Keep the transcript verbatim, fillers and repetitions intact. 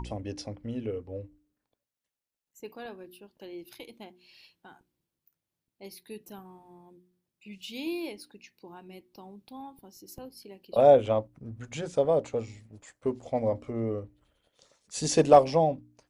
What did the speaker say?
Sur un billet de cinq mille, euh, bon. C'est quoi la voiture? T'as les frais? t'as- enfin, est-ce que t'as un budget? Est-ce que tu pourras mettre tant ou tant? Enfin, c'est ça aussi la question. Ouais, j'ai un le budget, ça va, tu vois, je, je peux prendre un peu. Si c'est de l'argent.